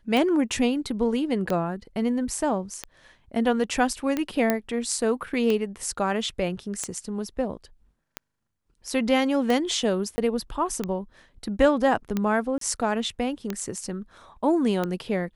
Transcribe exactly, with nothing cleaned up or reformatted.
Men were trained to believe in God and in themselves, and on the trustworthy character so created the Scottish banking system was built. Sir Daniel then shows that it was possible to build up the marvelous Scottish banking system only on the character